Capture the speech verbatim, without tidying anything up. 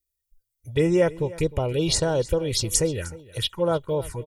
Bediako Kepa Leiza etorri zitzaidan, eskolako